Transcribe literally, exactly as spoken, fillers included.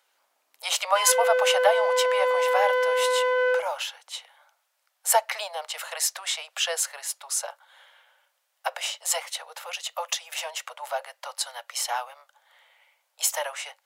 Jeśli moje słowa posiadają u ciebie jakąś wartość, proszę cię, zaklinam cię w Chrystusie i przez Chrystusa, abyś zechciał otworzyć oczy i wziąć pod uwagę to, co napisałem i starał się